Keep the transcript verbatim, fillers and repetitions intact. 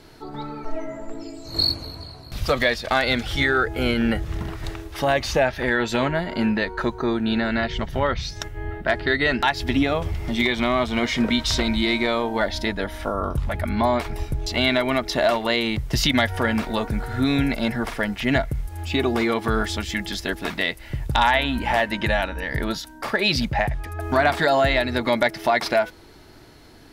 What's up, guys? I am here in Flagstaff, Arizona in the Coconino National Forest. Back here again. Last video, as you guys know, I was in Ocean Beach, San Diego, where I stayed there for like a month. And I went up to L A to see my friend Logan Cahoon and her friend Jenna. She had a layover, so she was just there for the day. I had to get out of there. It was crazy packed. Right after L A, I ended up going back to Flagstaff.